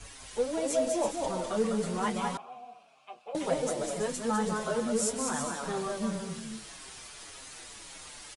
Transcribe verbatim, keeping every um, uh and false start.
Always his off on Odin's right hand. Always the first line of Odin's smile fell on him.